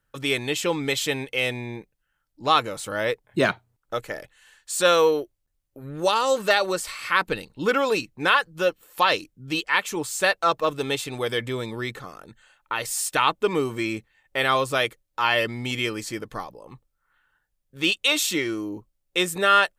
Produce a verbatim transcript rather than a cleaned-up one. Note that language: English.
of the initial mission in Lagos, right? Yeah. Okay. So while that was happening, literally not the fight, the actual setup of the mission where they're doing recon, I stopped the movie and I was like, I immediately see the problem. The issue is not